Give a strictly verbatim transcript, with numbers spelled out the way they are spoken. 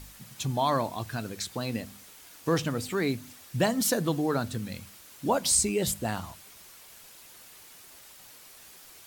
tomorrow I'll kind of explain it. Verse number three, then said the Lord unto me, what seest thou?